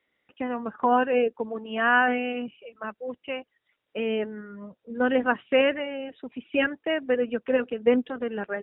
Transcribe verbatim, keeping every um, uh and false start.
que a lo mejor eh, comunidades eh, mapuche eh, no les va a ser eh, suficiente, pero yo creo que dentro de la realidad